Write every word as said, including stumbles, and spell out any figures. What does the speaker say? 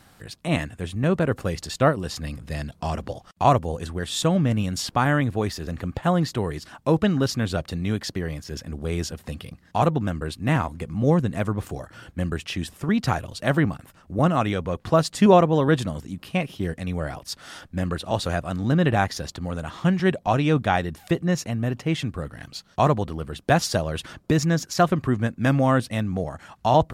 And there's no better place to start listening than Audible. Audible is where so many inspiring voices and compelling stories open listeners up to new experiences and ways of thinking. Audible members now get more than ever before. Members choose three titles every month, one audiobook plus two Audible originals that you can't hear anywhere else. Members also have unlimited access to more than one hundred audio-guided fitness and meditation programs. Audible delivers bestsellers, business, self-improvement, memoirs, and more, all